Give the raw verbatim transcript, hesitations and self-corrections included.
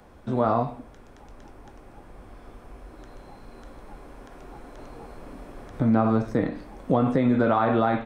as well. Another thing, one thing that I'd like